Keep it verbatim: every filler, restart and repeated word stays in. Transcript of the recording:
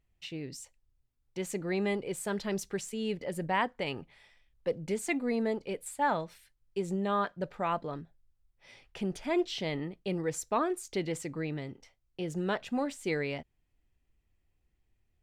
issues. Disagreement is sometimes perceived as a bad thing, but disagreement itself is not the problem. Contention in response to disagreement is much more serious.